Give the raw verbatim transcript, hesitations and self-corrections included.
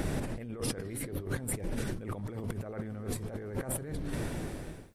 en los servicios de urgencia del Complejo Hospitalario Universitario de Cáceres.